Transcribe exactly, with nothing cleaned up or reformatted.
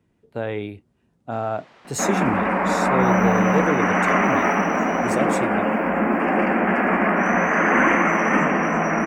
the uh, decision makers. So the level of autonomy is actually